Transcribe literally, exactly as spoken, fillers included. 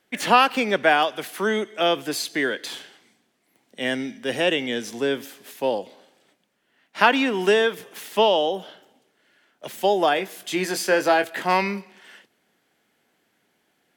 We're talking about the fruit of the Spirit, and the heading is Live Full. How do you live full, a full life? Jesus says, I've come